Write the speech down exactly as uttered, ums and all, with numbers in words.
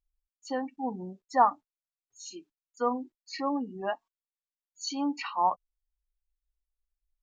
天父名将启曾生于清朝